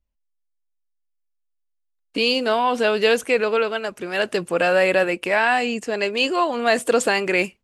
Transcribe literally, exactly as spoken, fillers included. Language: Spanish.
Sí, no, o sea, ya ves que luego, luego en la primera temporada era de que, ay, su enemigo, un maestro sangre.